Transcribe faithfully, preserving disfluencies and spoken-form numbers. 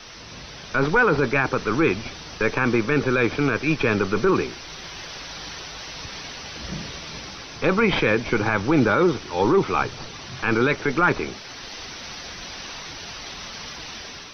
As well as a gap at the ridge, there can be ventilation at each end of the building. Every shed should have windows or roof lights and electric lighting.